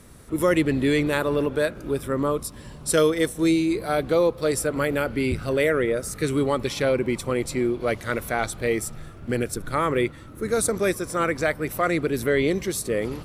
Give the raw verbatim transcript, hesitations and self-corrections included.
We've already been doing that a little bit with remotes. So if we uh, go a place that might not be hilarious, because we want the show to be twenty-two like kind of fast-paced minutes of comedy, if we go someplace that's not exactly funny but is very interesting,